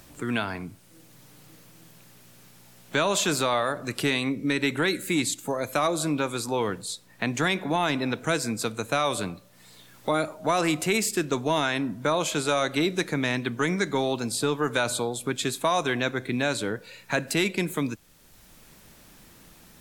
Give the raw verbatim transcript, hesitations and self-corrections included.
through nine. Belshazzar, the king, made a great feast for a thousand of his lords, and drank wine in the presence of the thousand. While, while he tasted the wine, Belshazzar gave the command to bring the gold and silver vessels which his father Nebuchadnezzar had taken from the